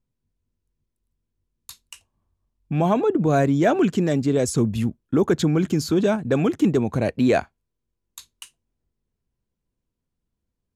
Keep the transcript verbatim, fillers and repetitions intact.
Muhammadu Buhari ya mulki Najeriya sau biyu, lokacin mulkin soja da mulkin dimokuraɗiyya.